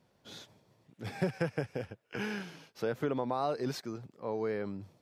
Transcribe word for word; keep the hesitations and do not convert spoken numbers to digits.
Så jeg føler mig meget elsket, og øh,